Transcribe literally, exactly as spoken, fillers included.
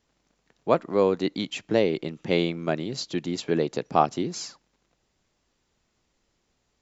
What role did each play in paying monies to these related parties?